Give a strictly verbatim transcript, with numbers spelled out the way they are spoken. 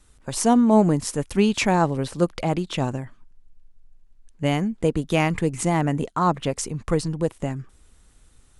For some moments the three travelers looked at each other. Then they began to examine the objects imprisoned with them.